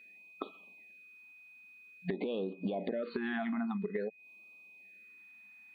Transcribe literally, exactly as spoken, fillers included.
¿De qué? ¿Ya probaste algunas hamburguesas?